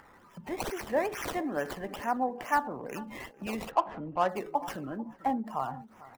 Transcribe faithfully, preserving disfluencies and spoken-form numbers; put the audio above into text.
This is very similar to the camel cavalry used often by the Ottoman Empire.